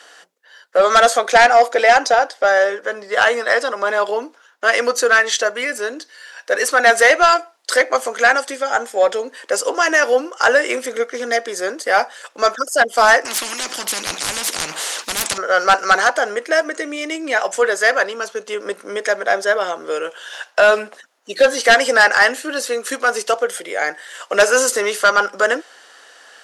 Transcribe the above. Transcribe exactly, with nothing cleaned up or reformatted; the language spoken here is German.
Weil wenn man das von klein auf gelernt hat, weil wenn die eigenen Eltern um einen herum ne, emotional nicht stabil sind, dann ist man ja selber, trägt man von klein auf die Verantwortung, dass um einen herum alle irgendwie glücklich und happy sind, ja, und man passt sein Verhalten zu hundert Prozent an alles an. Man hat, man, man hat dann Mitleid mit demjenigen, ja, obwohl der selber niemals mit, mit Mitleid mit einem selber haben würde. Ähm, die können sich gar nicht in einen einfühlen, deswegen fühlt man sich doppelt für die ein. Und das ist es nämlich, weil man übernimmt